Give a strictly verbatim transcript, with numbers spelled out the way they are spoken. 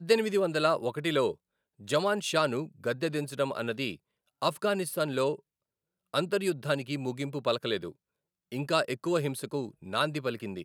పద్దెనిమిది వందల ఒకటిలో జమాన్ షాను గద్దె దించడం అన్నది ఆఫ్ఘనిస్తాన్లో అంతర్యుద్ధానికి ముగింపు పలకలేదు, ఇంకా ఎక్కువ హింసకు నాంది పలికింది.